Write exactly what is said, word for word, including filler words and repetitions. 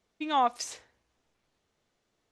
spin-offs.